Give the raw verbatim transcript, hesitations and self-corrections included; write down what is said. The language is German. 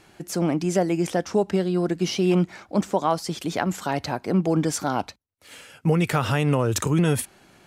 In dieser Legislaturperiode geschehen und voraussichtlich am Freitag im Bundesrat. Monika Heinold, Grüne.